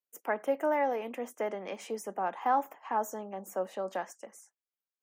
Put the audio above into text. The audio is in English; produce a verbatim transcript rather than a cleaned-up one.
particularly interested in issues about health, housing, and social justice.